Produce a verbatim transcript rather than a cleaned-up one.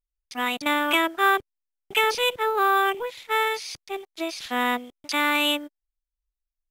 Right now come on, gossip along with us in this fun time.